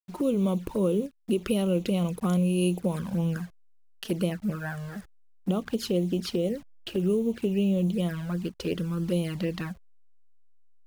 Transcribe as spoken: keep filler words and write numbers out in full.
Kul mapol gipito lutino kwangi i kwon onga ki dek muranga dok kicel ki cel kirubo ki ringo dyang ma kitedo maber adada.